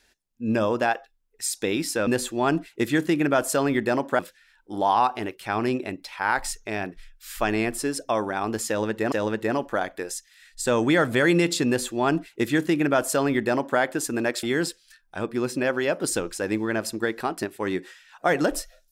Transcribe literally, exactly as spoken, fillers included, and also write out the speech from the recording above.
know that space. Um, this one, if you're thinking about selling your dental practice, law and accounting and tax and finances around the sale of a dental, sale of a dental practice. So we are very niche in this one. If you're thinking about selling your dental practice in the next few years, I hope you listen to every episode because I think we're going to have some great content for you. All right, let's